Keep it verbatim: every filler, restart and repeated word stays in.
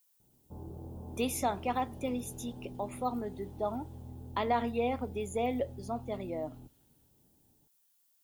Dessin caractéristique en forme de dent à l'arrière des ailes antérieures.